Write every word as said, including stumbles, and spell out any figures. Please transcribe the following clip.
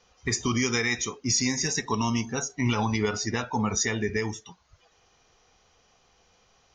Estudió Derecho y Ciencias Económicas en la Universidad Comercial de Deusto.